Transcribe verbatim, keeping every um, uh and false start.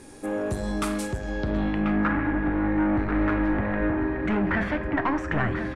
Den perfekten Ausgleich